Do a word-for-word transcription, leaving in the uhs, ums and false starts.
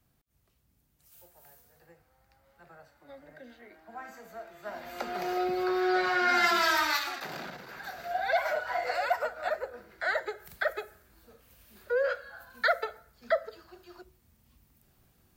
Ну, покажи. Ховайся за... за...